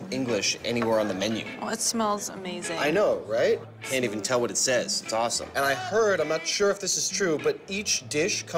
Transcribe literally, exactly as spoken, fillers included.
English anywhere on the menu. Oh, it smells amazing. I know, right? Can't even tell what it says. It's awesome. And I heard, I'm not sure if this is true, but each dish comes